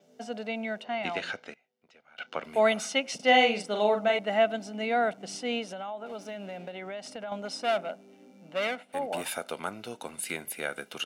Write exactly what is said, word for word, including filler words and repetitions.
in your town. Y déjate llevar por mi For in six days the Lord made the heavens and the earth, the seas and all that was in them, but he rested on the seventh. Therefore, empieza tomando conciencia de tus